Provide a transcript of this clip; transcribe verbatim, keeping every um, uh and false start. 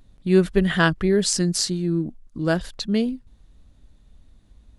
You have been happier since you left me?